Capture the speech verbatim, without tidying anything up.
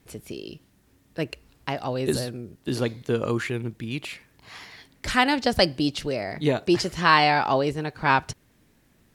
entity. Like I always is, am. Is like the ocean, the beach? Kind of just like beach wear. Yeah. Beach attire, always in a crop top.